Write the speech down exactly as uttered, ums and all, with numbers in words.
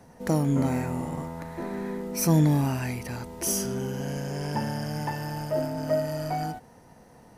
たんだよ。その間ずーっと